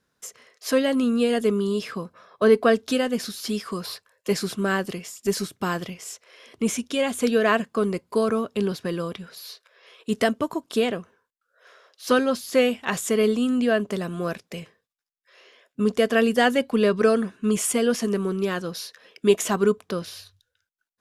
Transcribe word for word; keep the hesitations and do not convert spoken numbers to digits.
Soy la niñera de mi hijo, o de cualquiera de sus hijos, de sus madres, de sus padres. Ni siquiera sé llorar con decoro en los velorios. Y tampoco quiero. Solo sé hacer el indio ante la muerte. Mi teatralidad de culebrón, mis celos endemoniados, mis exabruptos,